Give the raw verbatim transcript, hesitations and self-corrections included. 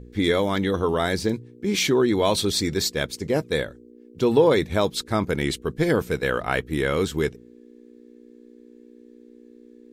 P O on your horizon? Be sure you also see the steps to get there. Deloitte helps companies prepare for their I P Os with